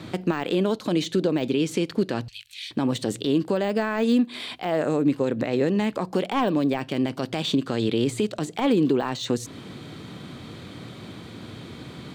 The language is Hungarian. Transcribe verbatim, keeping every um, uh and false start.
Hát már én otthon is tudom egy részét kutatni. Na most az én kollégáim, amikor bejönnek, akkor elmondják ennek a technikai részét az elinduláshoz.